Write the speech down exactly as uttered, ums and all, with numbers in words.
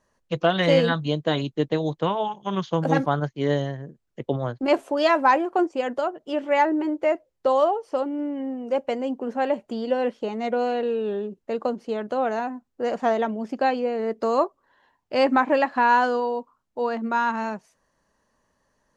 ¿Qué tal es el Sí, ambiente ahí? ¿Te, te gustó o no sos o muy sea, fan así de, de cómo es? me fui a varios conciertos y realmente todos son, depende incluso del estilo, del género del, del concierto, ¿verdad? De- o sea, de la música y de, de todo. Es más relajado o es más